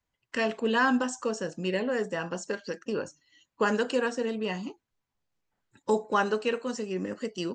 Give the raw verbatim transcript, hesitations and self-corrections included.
Calcula ambas cosas, míralo desde ambas perspectivas. ¿Cuándo quiero hacer el viaje? ¿O cuándo quiero conseguir mi objetivo?